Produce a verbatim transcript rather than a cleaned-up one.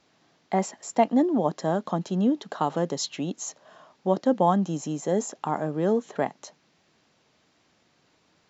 as stagnant water continues to cover the streets waterborne diseases are a real threat